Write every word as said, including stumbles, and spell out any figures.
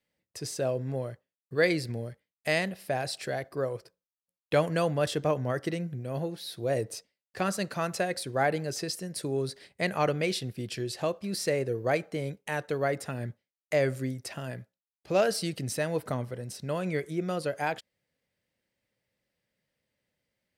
to sell more, raise more, and fast-track growth. Don't know much about marketing? No sweat. Constant Contact's writing assistant tools and automation features help you say the right thing at the right time every time. Plus, you can send with confidence, knowing your emails are actually